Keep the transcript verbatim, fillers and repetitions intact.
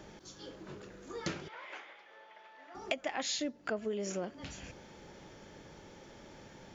это ошибка вылезла